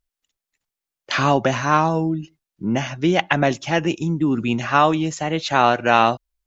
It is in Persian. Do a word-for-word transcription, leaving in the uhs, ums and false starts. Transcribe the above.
تا به حال نحوه عملکرد این دوربین‌های سر چهارراه